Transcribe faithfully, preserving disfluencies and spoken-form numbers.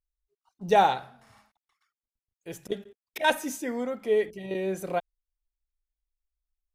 Ya, estoy casi seguro que, que es Ryan.